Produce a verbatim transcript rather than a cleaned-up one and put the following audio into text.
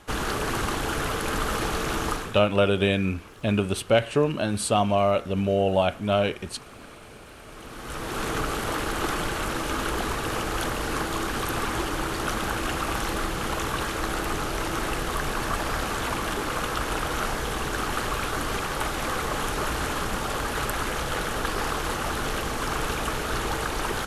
don't let it in end of the spectrum, and some are the more like, no, it's